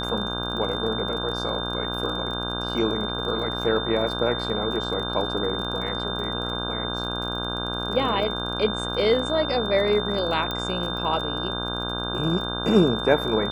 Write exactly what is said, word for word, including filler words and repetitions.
from what I've learned about myself, like for like healing or like therapy aspects, you know, just like cultivating plants or being around plants. Yeah, it it's is like a very relaxing hobby. Definitely.